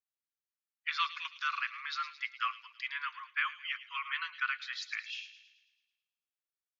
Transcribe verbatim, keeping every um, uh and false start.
És el club de rem més antic del continent europeu i actualment encara existeix.